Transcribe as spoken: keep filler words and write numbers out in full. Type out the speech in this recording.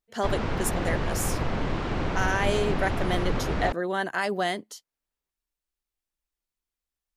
pelvic physical therapist. I recommend it to everyone. I went